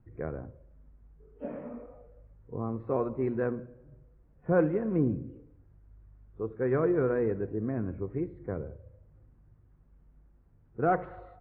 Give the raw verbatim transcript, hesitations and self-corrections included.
tyckare. Och han sade till dem: följen mig, så ska jag göra eder till människofiskare. Strax